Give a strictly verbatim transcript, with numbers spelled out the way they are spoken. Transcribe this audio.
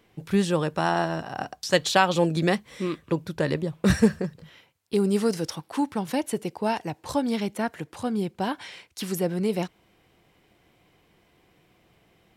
En plus, j'aurais pas cette charge, entre guillemets. Mm. Donc, tout allait bien. Et au niveau de votre couple, en fait, c'était quoi la première étape, le premier pas qui vous a mené vers...